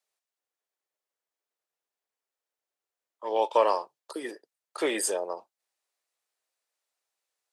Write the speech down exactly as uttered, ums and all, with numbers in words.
あ、わからん。クイズクイズやな。